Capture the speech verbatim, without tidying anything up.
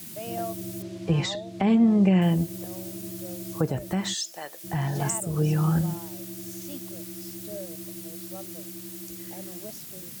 és engedd, hogy a tested ellazuljon.